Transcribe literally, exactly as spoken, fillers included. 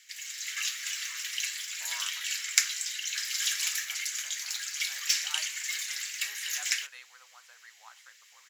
Far my favorite. Oh my god, it's fantastic. I mean, I this is this and episode eight were the ones I rewatched right before we